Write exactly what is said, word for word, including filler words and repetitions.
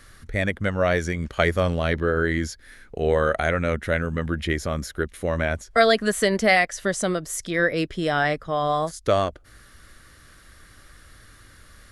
panic memorizing Python libraries, or, I don't know, trying to remember JSON script formats. Or like the syntax for some obscure A P I call. Stop.